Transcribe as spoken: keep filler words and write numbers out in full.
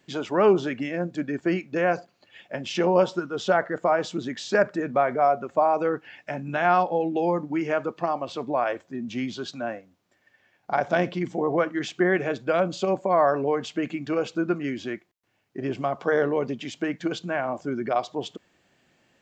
Jesus rose again to defeat death and show us that the sacrifice was accepted by God the Father. And now, O Lord, we have the promise of life in Jesus' name. I thank you for what your Spirit has done so far, Lord, speaking to us through the music. It is my prayer, Lord, that you speak to us now through the gospel story.